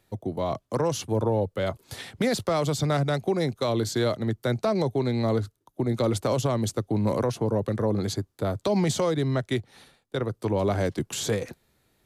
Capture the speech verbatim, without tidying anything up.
kuvaa Rosvo Roopea. Miespääosassa nähdään kuninkaallisia, nimittäin tangokuninkaallista osaamista, kun Rosvo Roopen roolin esittää Tommi Soidinmäki. Tervetuloa lähetykseen.